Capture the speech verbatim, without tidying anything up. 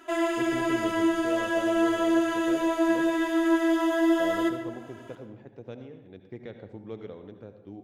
بص ممكن ما يكونش فيها فعلا مهارات كفايه، بس فانا شايفها ممكن تتاخد من حته تانيه، ان انت كده كده كفود بلوجر او ان انت هتدوق